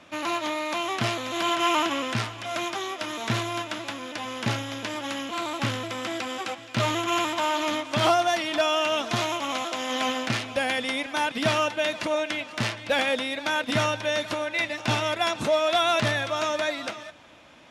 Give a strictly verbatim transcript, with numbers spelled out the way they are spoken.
دلیر مرد یاد بکنین، دلیر مرد یاد بکنین، آرام خدا